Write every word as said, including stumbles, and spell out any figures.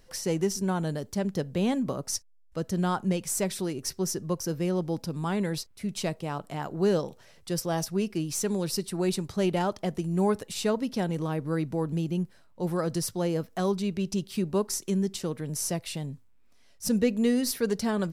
say this is not an attempt to ban books, but to not make sexually explicit books available to minors to check out at will. Just last week, a similar situation played out at the North Shelby County Library Board meeting over a display of L G B T Q books in the children's section. Some big news for the town of